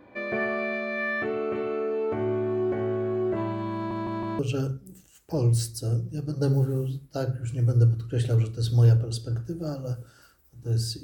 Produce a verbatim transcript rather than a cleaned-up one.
Że w Polsce, ja będę mówił tak, już nie będę podkreślał, że to jest moja perspektywa, ale to jest